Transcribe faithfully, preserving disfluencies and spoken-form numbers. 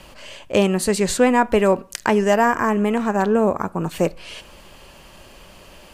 Eh, no sé si os suena, pero ayudará al menos a darlo a conocer.